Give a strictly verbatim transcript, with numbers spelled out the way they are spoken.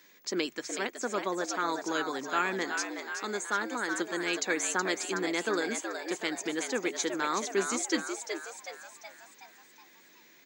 To meet the threats of a volatile global environment, on the sidelines of the NATO summit in the Netherlands, Defence Minister Richard Marles resisted